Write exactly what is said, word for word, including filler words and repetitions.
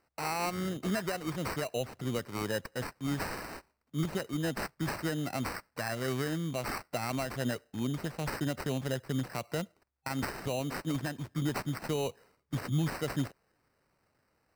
Ähm, ich meine, wir haben eh schon sehr oft drüber geredet. Es ist, mich erinnert ein bisschen an Skyrim, was damals eine ähnliche Faszination vielleicht für mich hatte. Ansonsten, ich meine, ich bin jetzt nicht so, ich muss das nicht